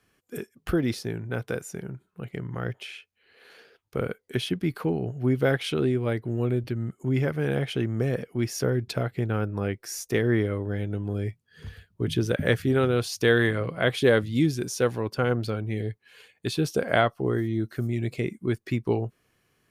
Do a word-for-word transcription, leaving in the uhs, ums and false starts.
pretty soon, not that soon, like in March. But it should be cool. We've actually like wanted to m- we haven't actually met. We started talking on like Stereo randomly, which is a, if you don't know Stereo, actually I've used it several times on here. It's just an app where you communicate with people